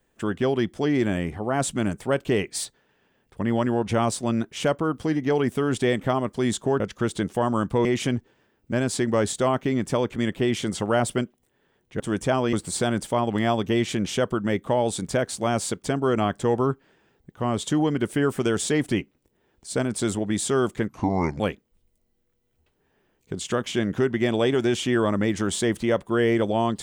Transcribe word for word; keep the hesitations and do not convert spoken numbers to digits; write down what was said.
after a guilty plea in a harassment and threat case. twenty-one-year-old Jocelyn Shepard pleaded guilty Thursday in Common Pleas Court. Judge Kristen Farmer imposed menacing by stalking and telecommunications harassment. Judge retaliated was the sentence following allegations Shepard made calls and texts last September and October that caused two women to fear for their safety. The sentences will be served concurrently. Construction could begin later this year on a major safety upgrade along